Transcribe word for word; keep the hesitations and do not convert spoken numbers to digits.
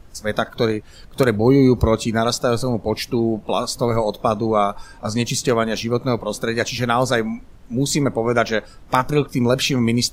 sveta, ktoré, ktoré bojujú proti narastajúcemu počtu plastového odpadu a, a znečisťovania životného prostredia. Čiže naozaj musíme povedať, že patril k tým lepším ministrom